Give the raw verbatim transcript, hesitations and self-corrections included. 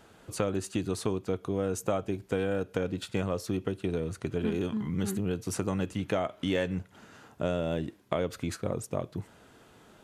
Socialisti to jsou takové státy, které tradičně hlasují proti izraelsky, takže mm-hmm. myslím, že to se to netýká jen uh, arabských států.